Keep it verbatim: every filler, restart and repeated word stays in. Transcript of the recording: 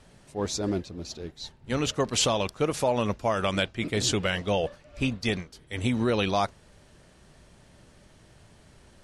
force them into mistakes. Jonas Korpisalo could have fallen apart on that P K Subban goal. He didn't, and he really locked